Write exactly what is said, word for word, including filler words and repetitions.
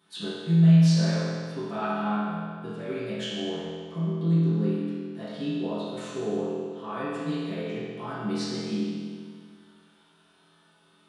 So, in Mainsail, for Barnaba, the very next morning, probably believed that he was a fraud hired for the occasion by Mister Eden.